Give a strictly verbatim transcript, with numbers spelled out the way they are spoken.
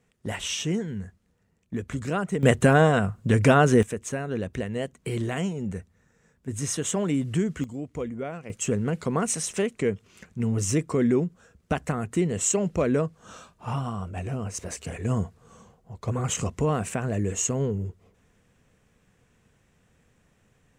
La Chine, le plus grand émetteur de gaz à effet de serre de la planète, et l'Inde. Je veux dire, ce sont les deux plus gros pollueurs actuellement. Comment ça se fait que nos écolos patentés ne sont pas là? Ah, mais là, c'est parce que là, on ne commencera pas à faire la leçon